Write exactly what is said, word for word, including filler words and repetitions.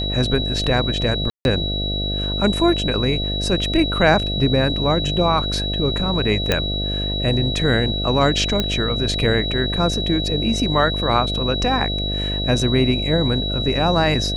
has been established at Berlin. Unfortunately, such big craft demand large docks to accommodate them, and in turn, a large structure of this character constitutes an easy mark for hostile attack, as the raiding airmen of the Allies